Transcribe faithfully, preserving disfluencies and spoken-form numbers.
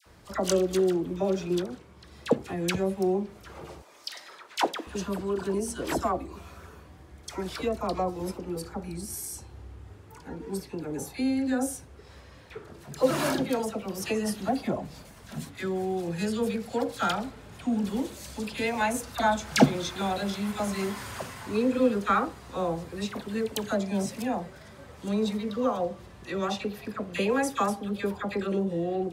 Acabando do, do baldinho. Aí eu já vou... Eu já vou organizando, sabe? Aqui, ó, tá a bagunça dos meus cabides. Os das minhas filhas. Outra coisa que eu queria mostrar pra vocês é isso daqui, ó. Eu resolvi cortar tudo, porque é mais prático, gente, na hora de fazer o embrulho, tá? Ó, eu deixei tudo recortadinho assim, ó, no individual. Eu acho que fica bem mais fácil do que eu ficar pegando o rolo,